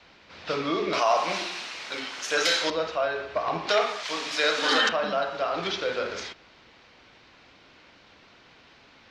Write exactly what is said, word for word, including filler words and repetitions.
Vermögen haben, ein sehr, sehr großer Teil Beamter und ein sehr großer Teil leitender Angestellter ist.